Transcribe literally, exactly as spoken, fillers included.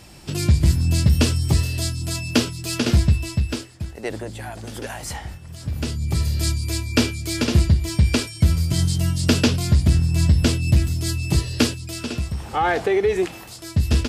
They did a good job, those guys. All right, take it easy.